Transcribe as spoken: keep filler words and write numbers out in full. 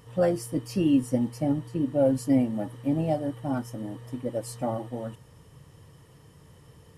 Place the T's in Tim Tebow's name with any other consonant to get a Star Wars.